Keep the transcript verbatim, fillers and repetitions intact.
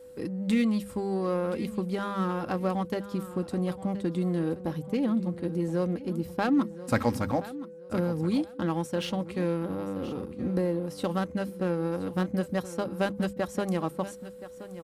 D'une, il faut, euh, il faut bien avoir en tête qu'il faut tenir compte d'une parité, hein, donc des hommes et des femmes. cinquante cinquante euh, Oui, alors en sachant que euh, ben, sur vingt-neuf, euh, vingt-neuf, perso- vingt-neuf personnes, il y aura forcément